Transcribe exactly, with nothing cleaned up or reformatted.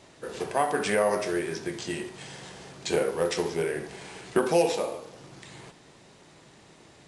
The proper geometry is the key to retrofitting your pole cell.